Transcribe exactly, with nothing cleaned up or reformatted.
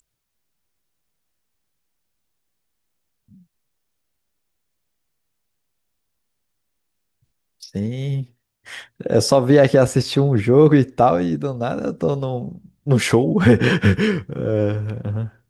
Sim. Eu só vim aqui assistir um jogo e tal, e do nada eu tô num, num show. É, aham.